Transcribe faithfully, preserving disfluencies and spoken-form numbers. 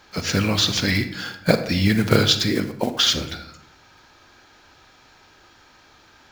of philosophy at the University of Oxford.